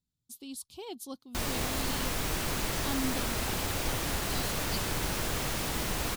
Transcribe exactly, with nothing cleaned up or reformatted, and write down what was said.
These kids look very underdeveloped.